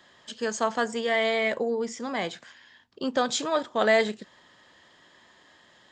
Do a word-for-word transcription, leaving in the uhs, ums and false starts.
que eu só fazia, eh, o ensino médio. Então tinha um outro colégio que